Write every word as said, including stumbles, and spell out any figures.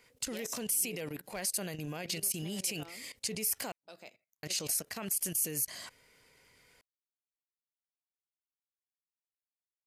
to yes, reconsider request on an emergency meeting to discuss okay. financial okay. circumstances